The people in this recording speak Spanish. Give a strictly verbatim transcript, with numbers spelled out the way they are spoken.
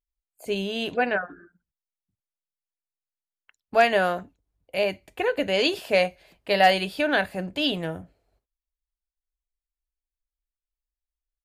Sí, bueno, bueno, eh, creo que te dije que la dirigió un argentino.